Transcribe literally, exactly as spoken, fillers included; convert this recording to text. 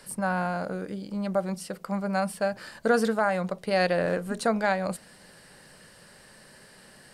Na, i nie bawiąc się w konwenanse, rozrywają papiery, wyciągają.